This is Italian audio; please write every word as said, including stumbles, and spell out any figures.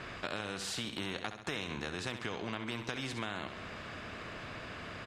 eh, si eh, attende, ad esempio un ambientalismo